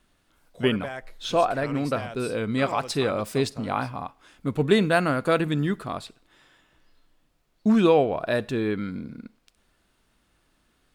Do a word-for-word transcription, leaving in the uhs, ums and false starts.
vinder, så er der ikke nogen, der har mere ret til at feste, end jeg har. Men problemet er, når jeg gør det ved Newcastle. Udover at, øh,